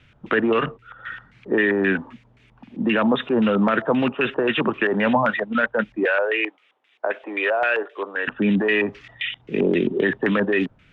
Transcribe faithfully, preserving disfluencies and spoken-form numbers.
superior, eh, digamos que nos marca mucho este hecho porque veníamos haciendo una cantidad de actividades con el fin de eh, este mes de